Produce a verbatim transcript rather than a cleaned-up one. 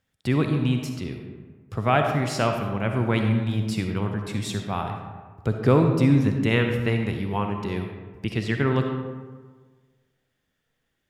Do what you need to do. Provide for yourself in whatever way you need to in order to survive. But go do the damn thing that you want to do, because you're going to look